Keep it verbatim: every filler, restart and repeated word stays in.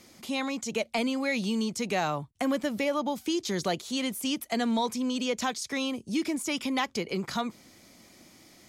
Camry to get anywhere you need to go. And with available features like heated seats and a multimedia touchscreen, you can stay connected in comfort.